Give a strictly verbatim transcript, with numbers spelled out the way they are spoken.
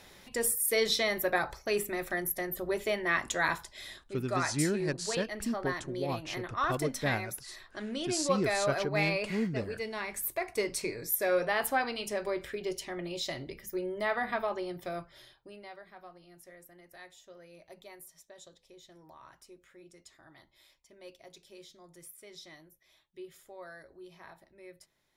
decisions about placement, for instance, within that draft. We've so got to wait until that meeting, and oftentimes a meeting will go a way that we did not expect it to. So that's why we need to avoid predetermination, because we never have all the info, we never have all the answers, and it's actually against special education law to predetermine, to make educational decisions before we have moved